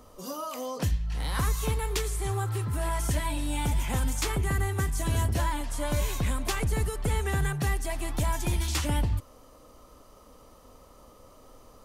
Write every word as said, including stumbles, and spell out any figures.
Oh, I can't understand what people are saying. 어느 장단에 맞춰야 될지 한 발자국 되면 한 발자국 켜지는 shot.